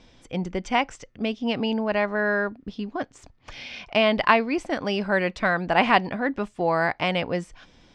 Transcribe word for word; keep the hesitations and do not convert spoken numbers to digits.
into the text, making it mean whatever he wants. And I recently heard a term that I hadn't heard before, and it was